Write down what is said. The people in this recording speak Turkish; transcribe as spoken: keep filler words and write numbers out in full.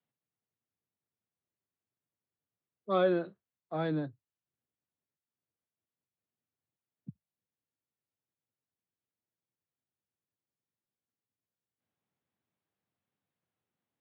Aynen, aynen.